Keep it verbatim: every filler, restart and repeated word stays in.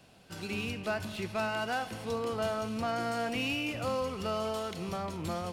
But your father full of money, oh Lord, Mama,